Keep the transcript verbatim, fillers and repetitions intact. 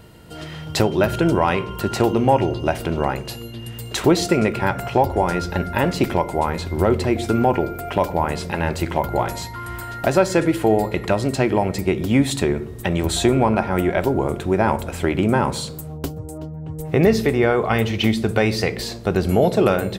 Tilt left and right to tilt the model left and right. Twisting the cap clockwise and anti-clockwise rotates the model clockwise and anti-clockwise. As I said before, it doesn't take long to get used to, and you'll soon wonder how you ever worked without a three D mouse. In this video, I introduced the basics, but there's more to learn to